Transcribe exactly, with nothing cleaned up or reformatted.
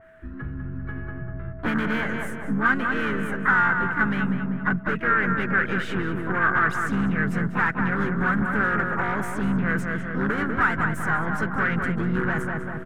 And it is. One is uh, becoming a bigger and bigger issue for our seniors. In fact, nearly one-third of all seniors live by themselves, according to the U S